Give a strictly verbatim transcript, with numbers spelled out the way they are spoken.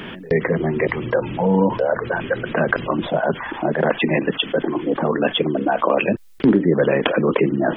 ከመንገዱን ደግሞ አሉላ እንደምታውቀው ሰዓት ሀገራችን ያለችበት ነው ሁኔታ ሁላችንም እናውቀዋለን። ጊዜ በላይ ጸሎት የሚያስ